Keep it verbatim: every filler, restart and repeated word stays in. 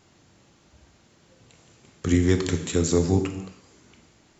привет, как тебя зовут?